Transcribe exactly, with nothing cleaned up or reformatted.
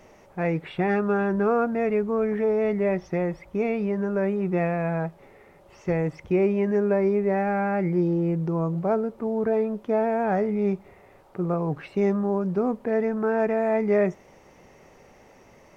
Aikščiamano merigužėlė, seskėjin laive, seskėjin laivelį, duok baltų rankelį, plauksim mudu per mareles.